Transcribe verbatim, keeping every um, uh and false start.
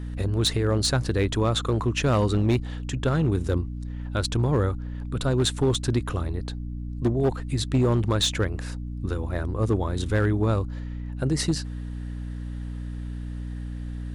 Em was here on Saturday to ask Uncle Charles and me to dine with them, as tomorrow, but I was forced to decline it. The walk is beyond my strength, though I am otherwise very well, and this is